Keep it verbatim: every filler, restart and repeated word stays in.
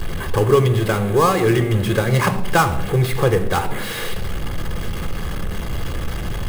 더불어민주당과 열린민주당의 합당 공식화됐다.